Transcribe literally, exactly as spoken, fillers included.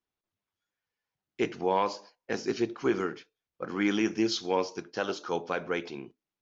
It was as if it quivered, but really this was the telescope vibrating.